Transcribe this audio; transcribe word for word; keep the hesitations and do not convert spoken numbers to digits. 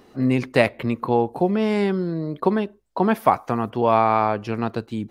Nel tecnico, come mhmm, come com'è fatta una tua giornata tip